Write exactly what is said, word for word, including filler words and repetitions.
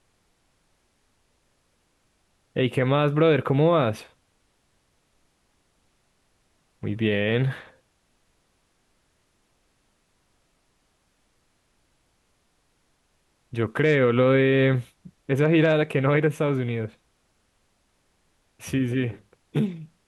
Hey, ¿qué más, brother? ¿Cómo vas? Muy bien. Yo creo lo de esa gira a la que no va a ir a Estados Unidos. Sí, sí.